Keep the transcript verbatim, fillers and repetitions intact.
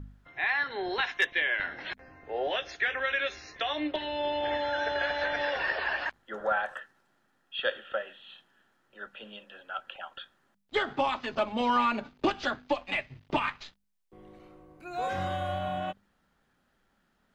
And left it there. Let's get ready to stumble! You're whack. Shut your face. Your opinion does not count. Your boss is a moron! Put your foot in his butt!